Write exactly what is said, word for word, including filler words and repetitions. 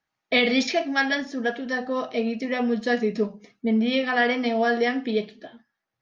Herrixkak maldan zulatutako egitura multzoak ditu, mendi-hegalaren hegoaldean pilatuta.